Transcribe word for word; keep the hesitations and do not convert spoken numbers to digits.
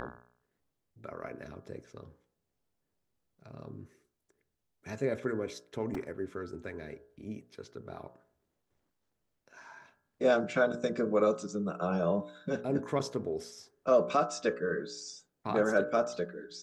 But right now, I think so. Um, I think I've pretty much told you every frozen thing I eat, just about. Yeah, I'm trying to think of what else is in the aisle. Uncrustables. Oh, pot stickers. Pot you ever stick- had pot stickers?